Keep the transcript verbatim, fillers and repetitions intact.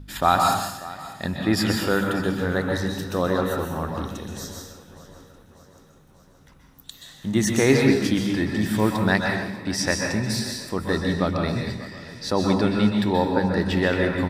fast, and please refer to the prerequisite tutorial for more details. In this case, we keep the default M A C P settings for the debug link, so we don't need to open the G L A